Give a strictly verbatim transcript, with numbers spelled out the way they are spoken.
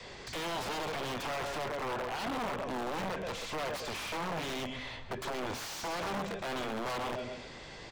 scales lit up an entire fretboard. I'm going to limit the frets to show me between the seventh and eleventh